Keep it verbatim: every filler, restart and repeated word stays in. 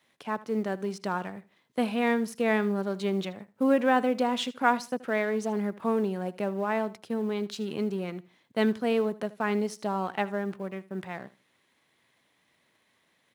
Captain Dudley's daughter, the harum-scarum little Ginger, who would rather dash across the prairies on her pony like a wild Comanche Indian than play with the finest doll ever imported from Paris.